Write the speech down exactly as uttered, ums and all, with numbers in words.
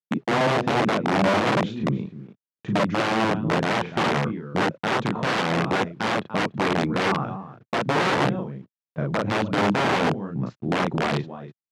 everything that matters to me, to be drowned without fear, to cry without outdoing God, but knowing that what has been born must likewise